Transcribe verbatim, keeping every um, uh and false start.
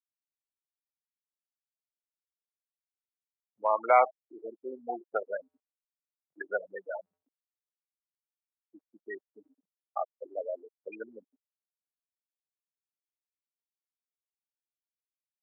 मामला इधर को मूव कर रहे हैं, जिधर हमें जाना है आप लगा लो।